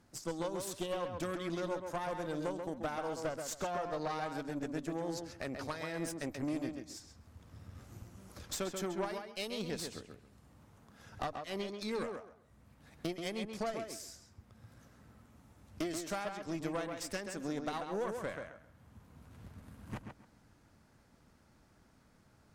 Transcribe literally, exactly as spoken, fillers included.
It's the low-scale, dirty little private and local battles that scar the lives of individuals and clans and communities. So to write any history of any era, in any place, is tragically to write extensively about warfare.